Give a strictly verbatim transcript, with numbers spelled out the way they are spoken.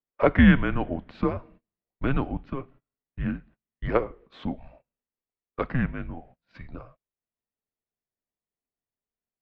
Aké je meno Otca? Meno Otca je Ja som. Aké je meno Syna?